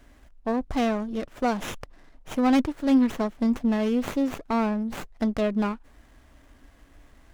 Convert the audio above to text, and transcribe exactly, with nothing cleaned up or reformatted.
All pale, yet flushed, she wanted to fling herself into Marius' arms, and dared not.